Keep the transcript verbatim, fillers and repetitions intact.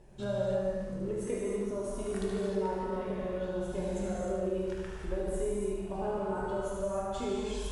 Že vždycky v budoucnosti vidíme nějaké, nějaké možnosti, aby jsme robili věci ohledom manželstva, či už